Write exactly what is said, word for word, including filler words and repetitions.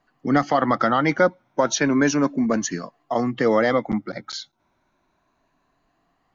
Una forma canònica pot ser només una convenció, o un teorema complex.